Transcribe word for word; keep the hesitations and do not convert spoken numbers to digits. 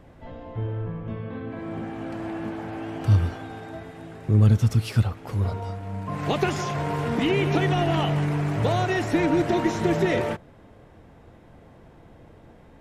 多分生まれた時からこうなんだ。私 B タイマーはバーレ政府特使として